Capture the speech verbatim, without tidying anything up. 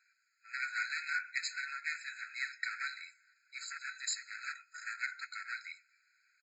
La cadena es la nave de Daniel Cavalli, hijo del diseñador Roberto Cavalli.